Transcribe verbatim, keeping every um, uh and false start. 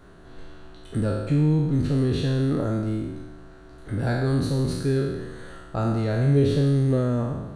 the cube information and the background soundscape and the animation uh,